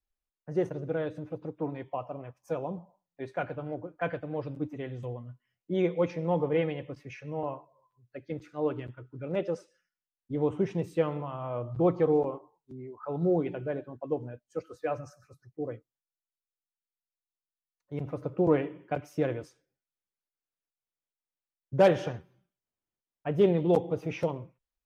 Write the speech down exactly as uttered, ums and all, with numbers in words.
Здесь разбираются инфраструктурные паттерны в целом, то есть как это, мог, как это может быть реализовано. И очень много времени посвящено таким технологиям, как Kubernetes, его сущностям, докеру, и Helm и так далее и тому подобное. Это все, что связано с инфраструктурой. И инфраструктурой как сервис. Дальше. Отдельный блок посвящен